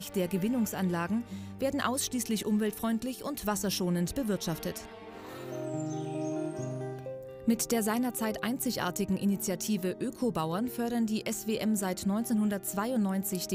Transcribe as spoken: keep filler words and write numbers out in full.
der Gewinnungsanlagen werden ausschließlich umweltfreundlich und wasserschonend bewirtschaftet. Mit der seinerzeit einzigartigen Initiative Ökobauern fördern die S W M seit neunzehnhundertzweiundneunzig